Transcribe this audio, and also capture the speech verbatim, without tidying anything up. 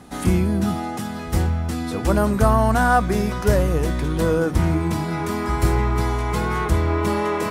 few. So when I'm gone, I'll be glad to love you.